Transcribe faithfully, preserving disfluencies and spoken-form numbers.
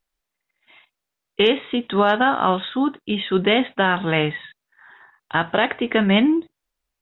És situada al sud i sud-est d'Arles, a pràcticament